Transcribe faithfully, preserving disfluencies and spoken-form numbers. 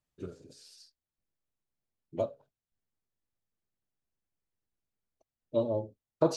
那哦哦，他